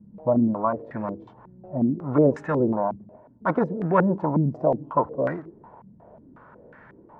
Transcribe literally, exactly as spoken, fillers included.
running your life too much and reinstilling that. I guess what is to reinstill hope, right?